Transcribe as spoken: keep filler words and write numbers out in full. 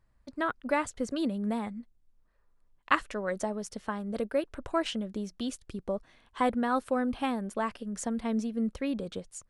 did not grasp his meaning then. Afterwards I was to find that a great proportion of these beast people had malformed hands lacking sometimes even three digits,